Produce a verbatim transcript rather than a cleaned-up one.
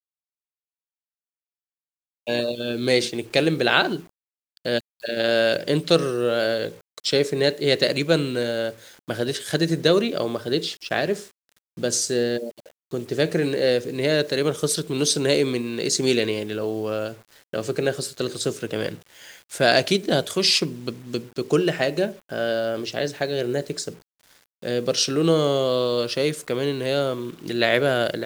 آآ ماشي نتكلّم بالعقل، آآ إنتر كنت شايف إن هي هي تقريبًا ما خدتش خدت الدوري أو ما خدتش مش عارف، بس كنت فاكر إن ف إن هي تقريبًا خسرت من نُص النهائي من AC ميلان يعني لو لو فاكر إنها خسرت تلاتة صفر كمان، فأكيد هتخش ب ب بكل حاجة آآ مش عايزة حاجة غير إنها تكسب، آآ برشلونة شايف كمان إن هي اللاعيبة